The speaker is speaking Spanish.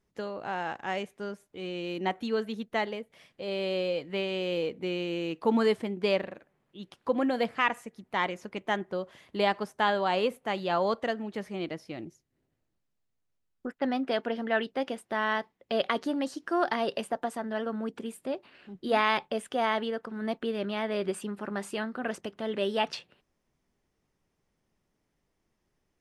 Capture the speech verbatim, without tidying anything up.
a, a estos eh, nativos digitales eh, de, de cómo defender y cómo no dejarse quitar eso que tanto le ha costado a esta y a otras muchas generaciones. Justamente, por ejemplo, ahorita que está, eh, aquí en México hay- está pasando algo muy triste y Ujú. ha- es que ha habido como una epidemia de desinformación con respecto al V I H.